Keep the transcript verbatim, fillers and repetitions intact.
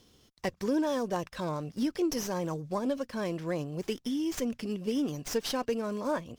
At Blue Nile dot com, you can design a one-of-a-kind ring with the ease and convenience of shopping online.